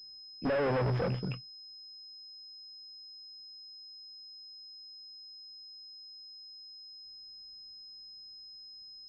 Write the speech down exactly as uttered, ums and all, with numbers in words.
لا والله في ألفين.